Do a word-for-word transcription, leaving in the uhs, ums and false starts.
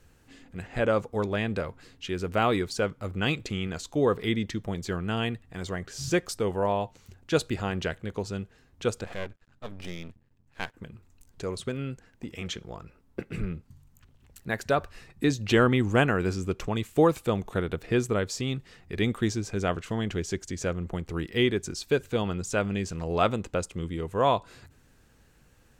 And ahead of Orlando. She has a value of, seven, of nineteen, a score of eighty-two point oh nine, and is ranked sixth overall, just behind Jack Nicholson, just ahead of Gene Hackman. Tilda Swinton, the Ancient One. Next up is Jeremy Renner. This is the twenty-fourth film credit of his that I've seen. It increases his average film rating to a sixty-seven point three eight. It's his fifth film in the seventies and eleventh best movie overall.